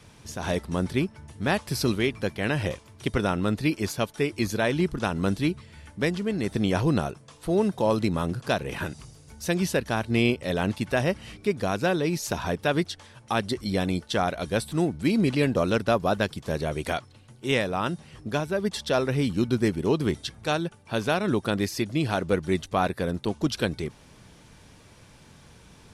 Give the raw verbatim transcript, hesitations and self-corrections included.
सहायक मंत्री मैट थिसलवेट ਦਾ ਕਹਿਣਾ ਹੈ ਕਿ ਪ੍ਰਧਾਨ ਮੰਤਰੀ ਇਸ ਹਫ਼ਤੇ ਇਜ਼ਰਾਈਲੀ ਪ੍ਰਧਾਨ ਮੰਤਰੀ ਬੈਂਜਾਮਿਨ ਨੇਤਨਯਾਹੂ ਨਾਲ ਫੋਨ ਕਾਲ ਦੀ ਮੰਗ ਕਰ ਰਹੇ ਹਨ। ਸੰਘੀ ਸਰਕਾਰ ਨੇ ਐਲਾਨ ਕੀਤਾ ਹੈ ਕਿ ਗਾਜ਼ਾ ਲਈ ਸਹਾਇਤਾ ਵਿੱਚ ਅੱਜ ਯਾਨੀ ਚਾਰ ਅਗਸਤ ਨੂੰ ਵੀਹ ਮਿਲੀਅਨ ਡਾਲਰ ਦਾ ਵਾਅਦਾ ਕੀਤਾ ਜਾਵੇਗਾ। ਇਹ ਐਲਾਨ ਗਾਜ਼ਾ ਵਿੱਚ ਚੱਲ ਰਹੇ ਯੁੱਧ ਦੇ ਵਿਰੋਧ ਵਿੱਚ ਕੱਲ੍ਹ ਹਜ਼ਾਰਾਂ ਲੋਕਾਂ ਦੇ ਸਿਡਨੀ ਹਾਰਬਰ ਬ੍ਰਿਜ ਪਾਰ ਕਰਨ ਤੋਂ ਕੁਝ ਘੰਟੇ